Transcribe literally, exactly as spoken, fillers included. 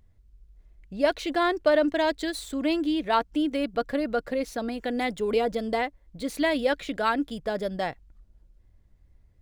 यक्षगान परंपरा च, सुरें गी रातीं दे बक्खरे बक्खरे समें कन्नै जोड़ेआ जंदा ऐ जिसलै यक्षगान कीता जंदा ऐ।